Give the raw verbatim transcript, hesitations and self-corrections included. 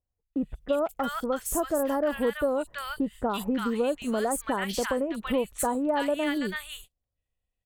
इतकं अस्वस्थ करणारं होतं की काही दिवस मला शांतपणे झोपताही आलं नाही.